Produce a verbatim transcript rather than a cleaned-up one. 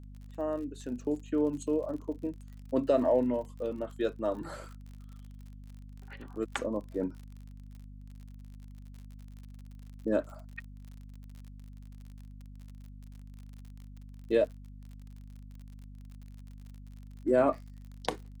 fahren, ein bisschen Tokio und so angucken und dann auch noch äh, nach Vietnam. Wird es auch noch gehen. Ja. Ja. Ja.